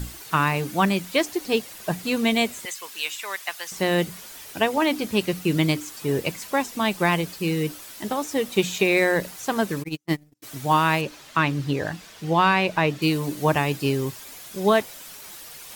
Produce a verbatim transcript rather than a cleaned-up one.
I wanted just to take a few minutes. This will be a short episode, but I wanted to take a few minutes to express my gratitude and also to share some of the reasons why I'm here, why I do what I do, what